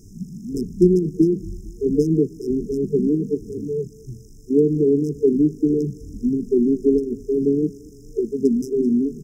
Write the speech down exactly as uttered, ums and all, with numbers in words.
Imagínate en donde también estamos viendo una película, una película de Hollywood, que es de Marilyn